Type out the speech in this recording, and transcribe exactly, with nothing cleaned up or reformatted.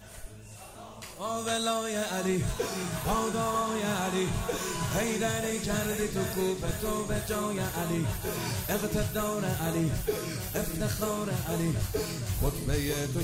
ولای علی پادای علی حیدری کردی تو کوب تو به جای علی اقتدار علی افتخار علی خطبه تو